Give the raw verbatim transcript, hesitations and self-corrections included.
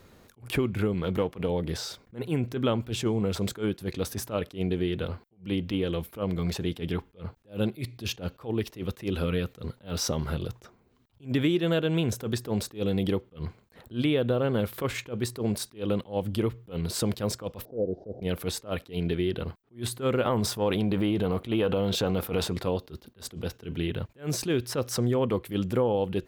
Och kuddrum är bra på dagis, men inte bland personer som ska utvecklas till starka individer och bli del av framgångsrika grupper. Där den yttersta kollektiva tillhörigheten är samhället. Individen är den minsta beståndsdelen i gruppen. Ledaren är första beståndsdelen av gruppen som kan skapa förutsättningar för starka individer. Och ju större ansvar individen och ledaren känner för resultatet, desto bättre blir det. Den slutsats som jag dock vill dra av det